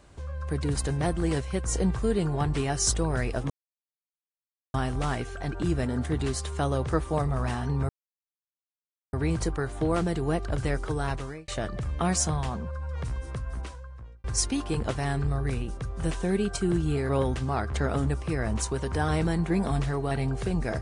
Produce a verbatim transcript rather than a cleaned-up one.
Produced a medley of hits including One D's Story of My Life and even introduced fellow performer Anne Marie to perform a duet of their collaboration, Our Song. Speaking of Anne Marie, the thirty-two-year-old marked her own appearance with a diamond ring on her wedding finger.